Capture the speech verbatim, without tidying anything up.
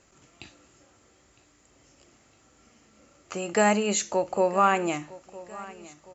ты горишь коко ваня